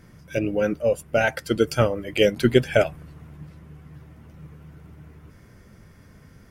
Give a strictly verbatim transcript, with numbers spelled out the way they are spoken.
and went off back to the town again to get help.